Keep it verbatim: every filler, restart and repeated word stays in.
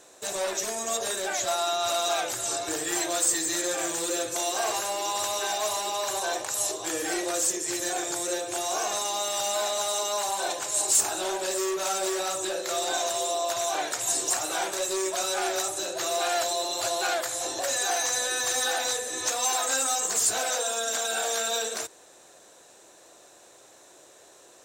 با جون و دل شب بری واسی زیر نور ما، بری واسی زیر نور ما. سلام بدی بری عبدالله، سلام بدی بری عبدالله. جان من حسین